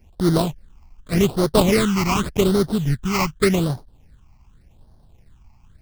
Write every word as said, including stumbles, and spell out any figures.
तुला आणि स्वतःला निराश करण्याची भीती वाटते मला.